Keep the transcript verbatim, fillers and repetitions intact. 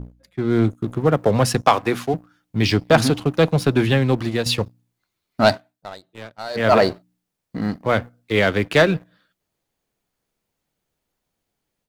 Que que que voilà, pour moi, c'est par défaut, mais je perds ce Mmh truc-là quand ça devient une obligation. Ouais, pareil. Et a Ah et et avec pareil. Mmh. ouais, et avec elle